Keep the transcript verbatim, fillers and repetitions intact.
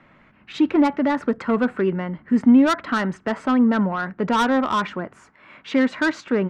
She connected us with Tova Friedman, whose New York Times bestselling memoir, The Daughter of Auschwitz, shares her string